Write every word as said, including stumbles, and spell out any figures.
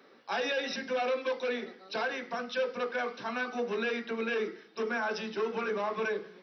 IIC to आरंभ करी चारि पांच प्रकार थाना को बुले बुले तुम्हें आज जो भली भाव